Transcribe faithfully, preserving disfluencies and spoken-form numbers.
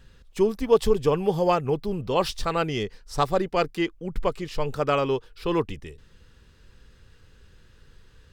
চলতি বছর জন্ম হওয়া নতুন দশ ছানা নিয়ে সাফারি পার্কে উট পাখির সংখ্যা দাঁড়ালো ষোলোটিতে